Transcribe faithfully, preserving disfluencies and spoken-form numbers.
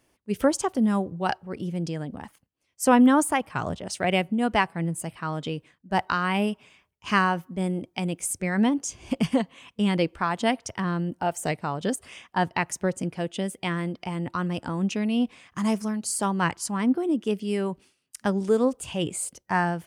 we first have to know what we're even dealing with. So I'm no psychologist, right? I have no background in psychology, but I have been an experiment and a project um, of psychologists, of experts and coaches, and and on my own journey, and I've learned so much. So I'm going to give you a little taste of